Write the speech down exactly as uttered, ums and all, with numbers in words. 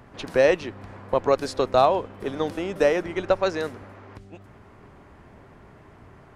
te pede uma prótese total, ele não tem ideia do que ele está fazendo.